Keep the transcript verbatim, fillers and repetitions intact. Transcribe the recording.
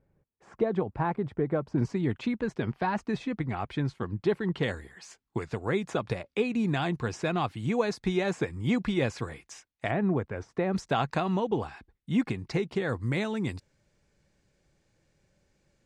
Schedule package pickups and see your cheapest and fastest shipping options from different carriers, with rates up to eighty-nine percent off U S P S and U P S rates. And with the Stamps dot com mobile app, you can take care of mailing and